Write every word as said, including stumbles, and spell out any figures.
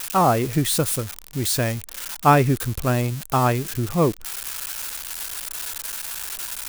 I who suffer, we say, I who complain, I who hope.